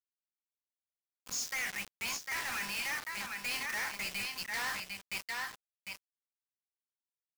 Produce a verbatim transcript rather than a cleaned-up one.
Se reinventa la manera de identificar, identificar